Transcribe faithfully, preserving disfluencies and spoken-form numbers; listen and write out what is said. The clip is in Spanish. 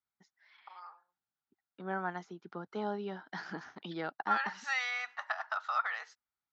Y mi hermana así, tipo, te odio. Y yo, ah. Pobrecita, pobrecita.